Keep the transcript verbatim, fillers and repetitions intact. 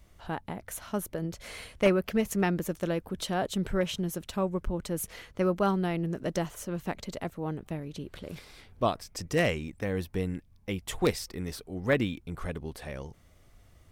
her ex-husband. They were committee members of the local church, and parishioners have told reporters they were well known and that the deaths have affected everyone very deeply. But today there has been a twist in this already incredible tale.